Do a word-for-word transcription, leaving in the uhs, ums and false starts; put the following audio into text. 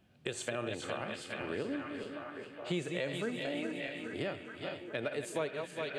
is found in Christ. Really? He's everything? Yeah. And it's like, it's like